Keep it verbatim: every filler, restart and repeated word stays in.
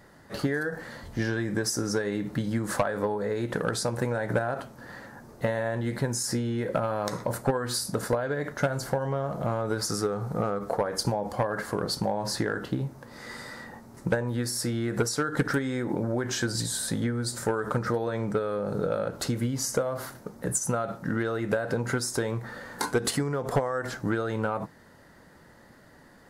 Here, usually this is a B U five oh eight or something like that. And you can see, uh, of course, the flyback transformer. Uh, this is a, a quite small part for a small C R T. Then you see the circuitry, which is used for controlling the uh, T V stuff. It's not really that interesting. The tuner part, really not.